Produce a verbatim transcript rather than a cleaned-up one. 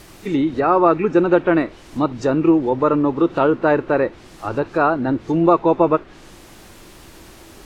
ಇಲ್ಲಿ ಯಾವಾಗ್ಲೂ ಜನದಟ್ಟಣೆ ಮತ್ ಜನರು ಒಬ್ಬರನ್ನೊಬ್ರು ತಳ್ತಾ ಇರ್ತಾರೆ. ಅದಕ್ಕ ನಂಗೆ ತುಂಬಾ ಕೋಪ ಬರ್